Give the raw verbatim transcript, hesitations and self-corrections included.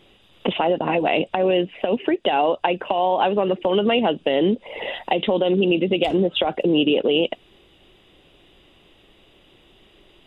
the side of the highway. I was so freaked out. I call, I was on the phone with my husband. I told him he needed to get in his truck immediately.